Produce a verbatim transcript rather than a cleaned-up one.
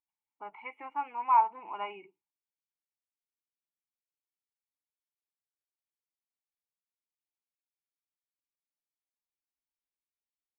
فتحسي مثلا ان هما عددهم قليل.